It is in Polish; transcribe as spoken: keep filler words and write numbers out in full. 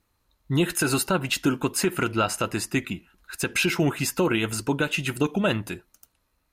Nie chcę zostawić tylko cyfr dla statystyki, chcę przyszłą historię wzbogacić w dokumenty